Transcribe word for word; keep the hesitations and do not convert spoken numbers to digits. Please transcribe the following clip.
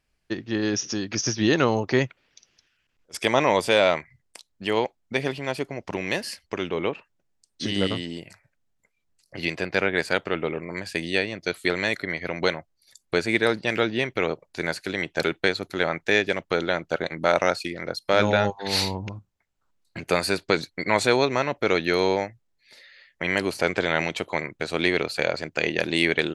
Que, que, este, que estés bien o qué. Es que, mano, o sea, yo dejé el gimnasio como por un mes por el dolor Sí, claro. y, y yo intenté regresar, pero el dolor no me seguía ahí, entonces fui al médico y me dijeron, bueno, puedes seguir al- yendo al gym, pero tienes que limitar el peso que levanté, ya no puedes levantar en barras y en la espalda. No. Entonces, pues, no sé vos, mano, pero yo, a mí me gusta entrenar mucho con peso libre, o sea, sentadilla libre,